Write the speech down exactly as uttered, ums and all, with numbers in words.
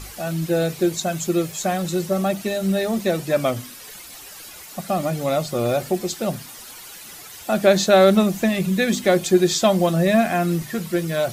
and uh, do the same sort of sounds as they're making in the audio demo. I can't imagine what else they're there for, but still. Okay, so another thing you can do is go to this song one here, and could bring a